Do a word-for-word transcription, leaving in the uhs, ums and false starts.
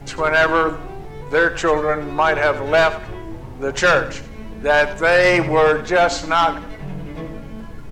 whenever their children might have left the church, that they were just not